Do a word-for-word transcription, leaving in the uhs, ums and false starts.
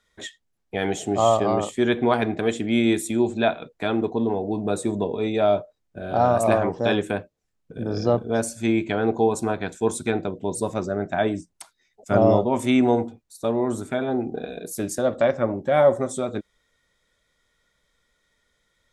يعني مش اه مش مش اه في رتم واحد انت ماشي بيه سيوف، لا الكلام ده كله موجود بقى، سيوف ضوئيه، آه، اه اسلحه اه فاهم. مختلفه. آه، بالظبط. بس في كمان قوه اسمها كانت فورس كده، انت بتوظفها زي ما انت عايز. اه فالموضوع فيه ممتع. ستار وورز فعلا آه، السلسله بتاعتها ممتعه، وفي نفس الوقت